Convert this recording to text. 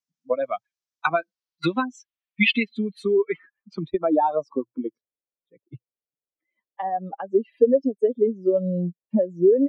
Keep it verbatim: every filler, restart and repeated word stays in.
whatever. Aber sowas, wie stehst du zu zum Thema Jahresrückblick, Jackie? Ähm, also ich finde tatsächlich so ein persönliches